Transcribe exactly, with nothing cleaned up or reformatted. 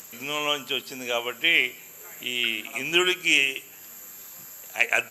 యజ్ఞంలోంచి వచ్చింది కాబట్టి ఈ ఇంద్రుడికి